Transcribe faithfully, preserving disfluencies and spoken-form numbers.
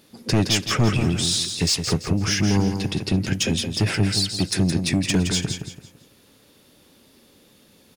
The its produce is proportional to the temperature difference between the two junctions.